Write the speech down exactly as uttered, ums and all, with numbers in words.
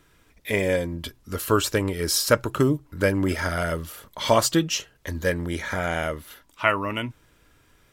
And the first thing is seppuku. Then we have hostage. And then we have... Hieronin.